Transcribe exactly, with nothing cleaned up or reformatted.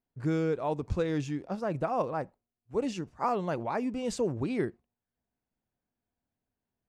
good. All the players you, I was like, dog, like, what is your problem? Like, why are you being so weird?